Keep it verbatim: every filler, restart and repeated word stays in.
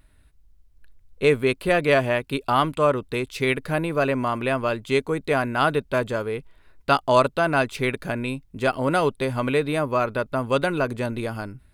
ਇਹ ਵੇਖਿਆ ਗਿਆ ਹੈ ਕਿ ਆਮ ਤੌਰ ਉੱਤੇ ਛੇੜਖਾਨੀ ਵਾਲੇ ਮਾਮਲਿਆਂ ਵੱਲ ਜੇ ਕੋਈ ਧਿਆਨ ਨਾ ਦਿੱਤਾ ਜਾਵੇ, ਤਾਂ ਔਰਤਾਂ ਨਾਲ ਛੇੜਖਾਨੀ ਜਾਂ ਉਨ੍ਹਾਂ ਉੱਤੇ ਹਮਲੇ ਦੀਆਂ ਵਾਰਦਾਤਾਂ ਵਧਣ ਲੱਗ ਜਾਂਦੀਆਂ ਹਨ।